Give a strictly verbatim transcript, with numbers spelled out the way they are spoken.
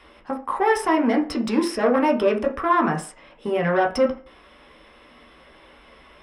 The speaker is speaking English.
"Of course I meant to do so when I gave the promise," he interrupted.